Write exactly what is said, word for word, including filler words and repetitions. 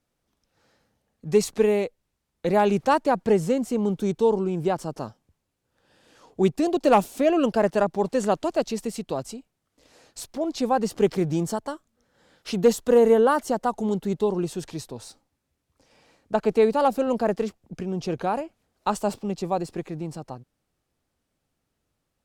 despre realitatea prezenței Mântuitorului în viața ta. Uitându-te la felul în care te raportezi la toate aceste situații, spun ceva despre credința ta și despre relația ta cu Mântuitorul Iisus Hristos. Dacă te-ai uitat la felul în care treci prin încercare, asta spune ceva despre credința ta.